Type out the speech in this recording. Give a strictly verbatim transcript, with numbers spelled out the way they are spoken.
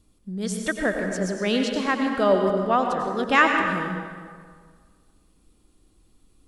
Mister Perkins has arranged to have you go with Walter to look after him.